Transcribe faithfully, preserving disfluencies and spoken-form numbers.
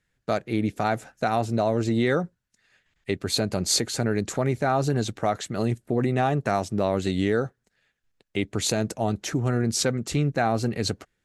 about eighty-five thousand dollars a year. eight percent on six hundred twenty thousand dollars is approximately forty-nine thousand dollars a year. eight percent on two hundred seventeen thousand dollars is